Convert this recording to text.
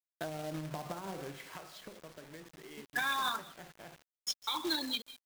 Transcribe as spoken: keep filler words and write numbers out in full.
ähm, barbarisch fast schon auf der Messe. Ja, auch noch nicht.